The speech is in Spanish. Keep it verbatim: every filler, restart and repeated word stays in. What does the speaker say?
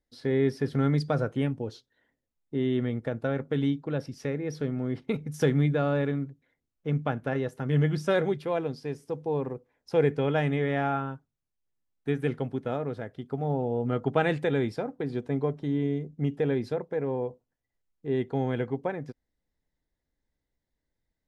Entonces, es uno de mis pasatiempos. Y me encanta ver películas y series, soy muy, soy muy dado a ver en, en pantallas. También me gusta ver mucho baloncesto por, sobre todo la N B A desde el computador. O sea, aquí como me ocupan el televisor, pues yo tengo aquí mi televisor, pero eh, como me lo ocupan, entonces